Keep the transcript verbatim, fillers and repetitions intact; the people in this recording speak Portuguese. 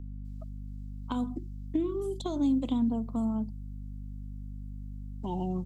Algo... Não tô lembrando agora. Ah,